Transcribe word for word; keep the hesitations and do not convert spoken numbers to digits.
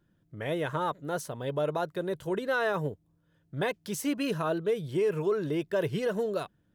मैं यहाँ अपना समय बर्बाद करने थोड़ी न आया हूँ। मैं किसी भी हाल में ये रोल लेकर ही रहूँगा।